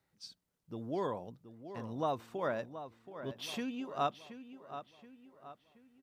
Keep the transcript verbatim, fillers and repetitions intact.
the world, the world and love for it, love for will it, chew you up, chew you up, chew you up, chew you